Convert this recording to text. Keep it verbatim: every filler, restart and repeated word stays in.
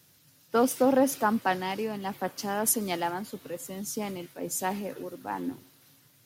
Dos torres campanario en la fachada señalaban su presencia en el paisaje urbano.